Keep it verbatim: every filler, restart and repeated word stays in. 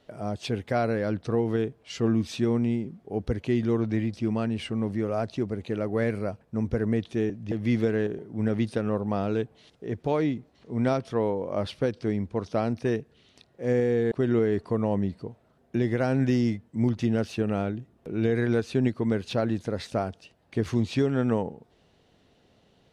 a cercare altrove soluzioni, o perché i loro diritti umani sono violati o perché la guerra non permette di vivere una vita normale. E poi un altro aspetto importante è quello economico. Le grandi multinazionali, le relazioni commerciali tra stati che funzionano